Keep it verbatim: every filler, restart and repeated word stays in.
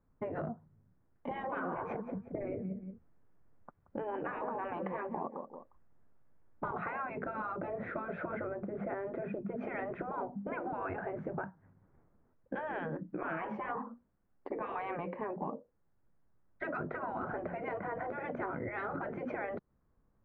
那个天网的七七七，嗯，那我可能没看过。哦，还有一个跟说说什么机器人，就是《机器人之梦》，那部我也很喜欢。嗯，马来西亚，这个我也没看过。这个这个我很推荐看，它就是讲人和机器人